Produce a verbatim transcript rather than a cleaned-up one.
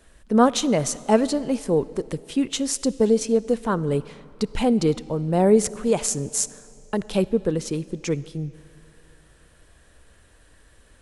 The Marchioness evidently thought that the future stability of the family depended on Mary's quiescence and capability for drinking.